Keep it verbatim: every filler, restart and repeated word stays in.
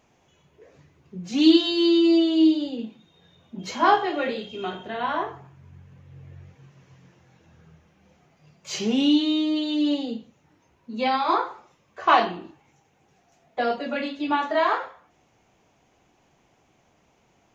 जी। झ पे बड़ी की मात्रा झी या खाली। ट पे बड़ी की मात्रा